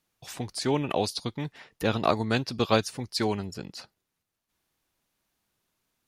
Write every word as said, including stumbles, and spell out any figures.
auch Funktionen ausdrücken, deren Argumente bereits Funktionen sind.